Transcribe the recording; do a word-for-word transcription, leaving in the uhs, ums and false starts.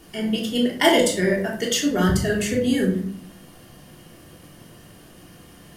and became editor of the Toronto Tribune.